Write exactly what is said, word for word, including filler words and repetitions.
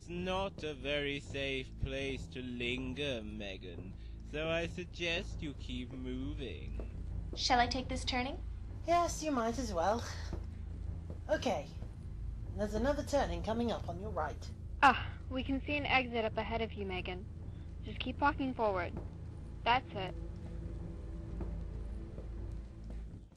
It's not a very safe place to linger, Megan, so I suggest you keep moving. Shall I take this turning? Yes, you might as well. Okay, there's another turning coming up on your right. Ah, we can see an exit up ahead of you, Megan. Just keep walking forward. That's it.